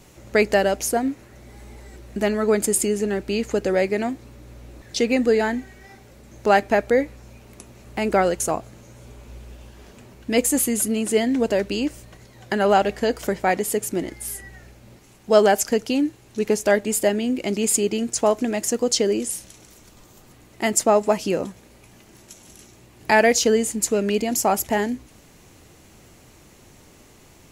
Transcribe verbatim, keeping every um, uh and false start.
Break that up some. Then we're going to season our beef with oregano, chicken bouillon, black pepper, and garlic salt. Mix the seasonings in with our beef and allow to cook for five to six minutes. While that's cooking, we could start destemming and deseeding twelve New Mexico chilies and twelve guajillo. Add our chilies into a medium saucepan.